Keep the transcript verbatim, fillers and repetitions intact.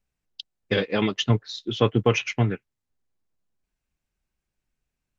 É, é uma questão que só tu podes responder.